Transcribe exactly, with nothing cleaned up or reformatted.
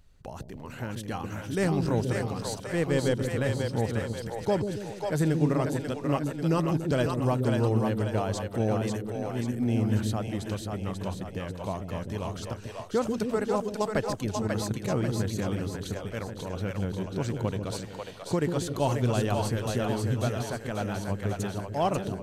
Pahtimon hands down Lehmusroosterin kanssa double-u double-u double-u piste lehmusroosterin piste com ja sinne kun nakuttelet Rock and Roll Never Dies koodin, niin saat viisitoista pinnasta sitten kaakao tilauksesta. Jos muuten pyörit Lapetskin Suomessa, niin käy ihmeessä siellä Linnuksen perukkoilla. Sieltä löytyy tosi kodikas kahvila ja siellä on hyvällä säkällä näin vaikka itse asiassa Artu